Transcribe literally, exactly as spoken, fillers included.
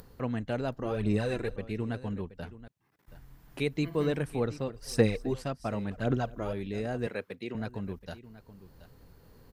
aumentar la probabilidad de repetir una conducta. ¿Qué tipo de refuerzo se usa para aumentar la probabilidad de repetir una conducta?